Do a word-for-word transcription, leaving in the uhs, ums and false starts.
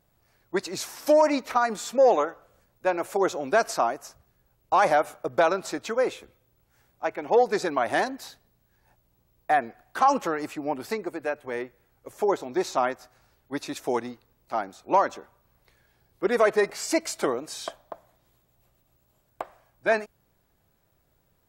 which is forty times smaller than a force on that side, I have a balanced situation. I can hold this in my hand and counter, if you want to think of it that way, a force on this side, which is forty times larger. But if I take six turns, then